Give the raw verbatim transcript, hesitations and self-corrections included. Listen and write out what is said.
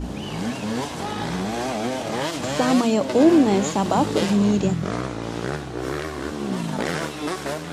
Самая умная собака в мире.